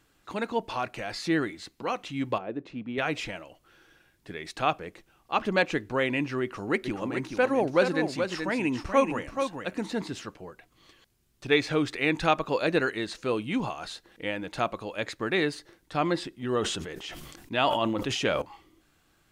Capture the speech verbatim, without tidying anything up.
Clinical podcast series brought to you by the T B I channel. Today's topic, optometric brain injury curriculum, curriculum and federal, and residency, federal residency training, training programs, programs, a consensus report. Today's host and topical editor is Phil Uhas, and the topical expert is Thomas Urosevich. Now on with the show.